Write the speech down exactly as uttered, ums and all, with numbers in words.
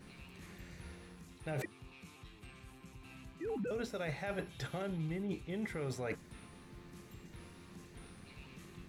Now, if you notice that I haven't done many intros like